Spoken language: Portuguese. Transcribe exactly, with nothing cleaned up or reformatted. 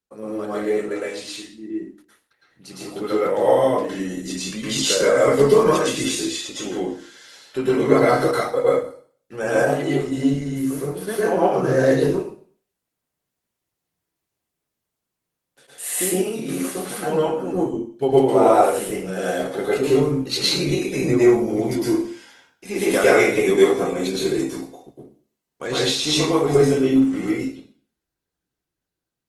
numa lanche de, de cultura pop, de, de pista, ela foi todos artistas, tipo, todo lugar tocava, né? E, e foi um fenômeno, né? Ele não... Sim, foi um fenômeno popular, assim, né? Porque aquilo ninguém entendeu muito, e alguém entendeu realmente direito, mas tinha uma coisa meio